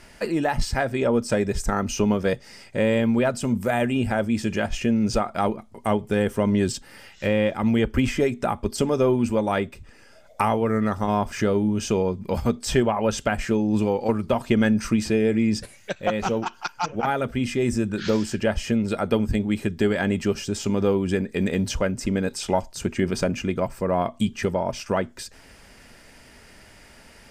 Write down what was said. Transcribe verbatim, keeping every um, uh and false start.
Slightly less heavy, I would say, this time, some of it. Um, we had some very heavy suggestions out, out there from yous, uh, and we appreciate that, but some of those were like hour and a half shows or, or two hour specials or, or a documentary series. Uh, so while I appreciated those suggestions, I don't think we could do it any justice, some of those in, in, in twenty minute slots, which we've essentially got for our each of our strikes.